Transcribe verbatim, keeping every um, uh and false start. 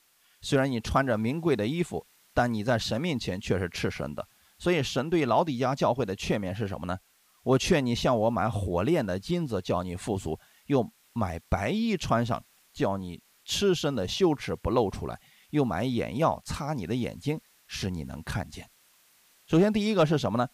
虽然你穿着名贵的衣服，但你在神面前却是赤身的。所以神对老底嘉教会的劝勉是什么呢？我劝你向我买火炼的金子，叫你富足，又买白衣穿上，叫你赤身的羞耻不露出来，又买眼药擦你的眼睛，使你能看见。首先第一个是什么呢？